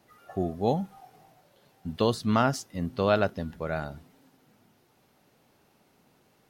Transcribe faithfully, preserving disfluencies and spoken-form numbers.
Jugó dos más en toda la temporada.